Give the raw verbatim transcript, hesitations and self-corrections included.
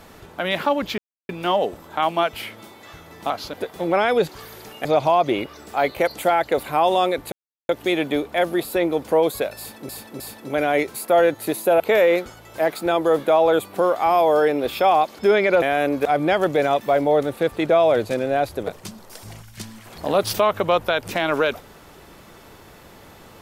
I mean, how would you know how much? Uh, when I was as a hobby, I kept track of how long it took me to do every single process. When I started to set up, okay, X number of dollars per hour in the shop, doing it, and I've never been out by more than fifty dollars in an estimate. Well, let's talk about that can of red.